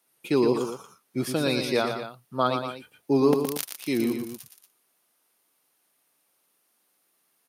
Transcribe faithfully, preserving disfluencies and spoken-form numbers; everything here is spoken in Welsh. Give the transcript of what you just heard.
Culhwch, Euthanasia, Maip, Wddw, Ciwb.